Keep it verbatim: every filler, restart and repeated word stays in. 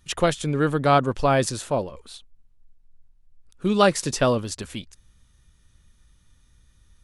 which question the river god replies as follows. Who likes to tell of his defeat?